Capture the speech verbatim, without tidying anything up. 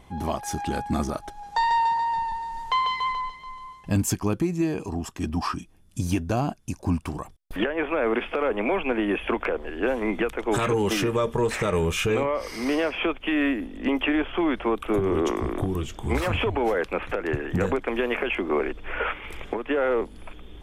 двадцать лет назад. Энциклопедия русской души. Еда и культура. Я не знаю, в ресторане можно ли есть руками? Я, я такого хороший не вопрос, хороший. Но меня все-таки интересует вот... Курочку, курочку. У меня все бывает на столе, да. Об этом я не хочу говорить. Вот я